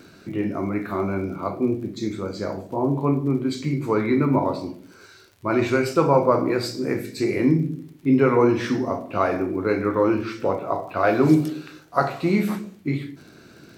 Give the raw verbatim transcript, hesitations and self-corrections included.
die den Amerikanern hatten bzw. aufbauen konnten. Und das ging folgendermaßen. Meine Schwester war beim ersten F C N in der Rollschuhabteilung oder in der Rollsportabteilung aktiv. Ich